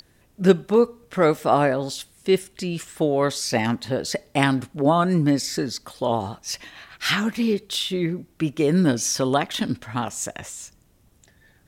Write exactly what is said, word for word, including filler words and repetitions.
The book profiles fifty-four Santas and one Missus Claus. How did you begin the selection process?